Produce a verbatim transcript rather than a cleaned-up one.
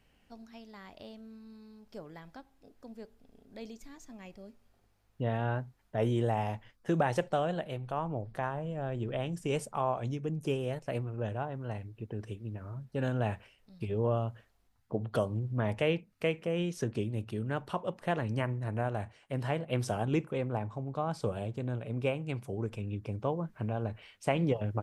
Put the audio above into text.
Không, hay là em kiểu làm các công việc daily task hàng ngày thôi? Dạ, tại vì là thứ ba sắp tới là em có một cái ờ, dự án xê ét rờ ở dưới Bến Tre á, là em về đó em làm kiểu từ thiện này nọ, cho nên là Ừ. kiểu ờ, cũng cận, mà cái cái cái sự kiện này kiểu nó pop up khá là nhanh, thành ra là em thấy là em sợ anh lead của em làm không có xuể, cho nên là em gán em phụ được càng nhiều càng tốt á, thành ra là Ừ. sáng giờ mặc